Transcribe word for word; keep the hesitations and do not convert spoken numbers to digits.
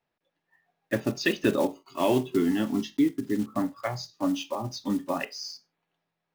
Er verzichtet auf Grautöne und spielt mit dem Kontrast von Schwarz und Weiß.